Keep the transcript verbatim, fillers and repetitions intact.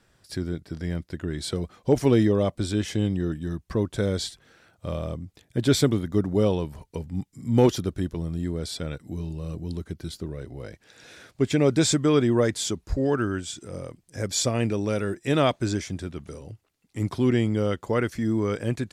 to the to the nth degree. So hopefully your opposition, your your protest, um, and just simply the goodwill of, of most of the people in the U S Senate will uh, will look at this the right way. But, you know, disability rights supporters uh, have signed a letter in opposition to the bill, including uh, quite a few uh, entities